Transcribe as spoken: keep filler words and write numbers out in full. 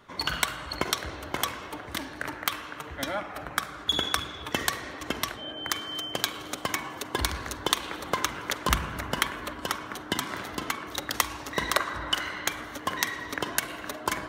Hang on.